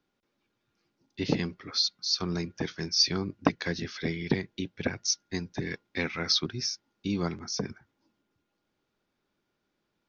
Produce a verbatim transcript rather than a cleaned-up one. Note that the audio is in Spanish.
Ejemplos son la intervención de calle Freire y Prats entre Errázuriz y Balmaceda.